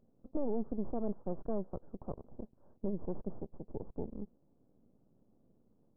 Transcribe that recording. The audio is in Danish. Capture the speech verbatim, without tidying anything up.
Men fordi så er man friskere i folks hukommelse, når vi så skal sætte sig til at stemme.